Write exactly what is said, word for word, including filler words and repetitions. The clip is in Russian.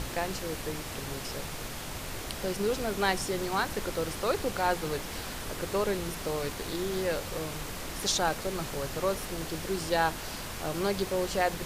заканчивать проигрывание и все. То есть нужно знать все нюансы, которые стоит указывать, а которые не стоит. И э, в США кто находится? Родственники, друзья. Многие получают